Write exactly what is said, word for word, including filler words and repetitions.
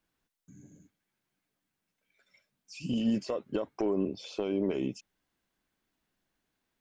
資質一般，雖微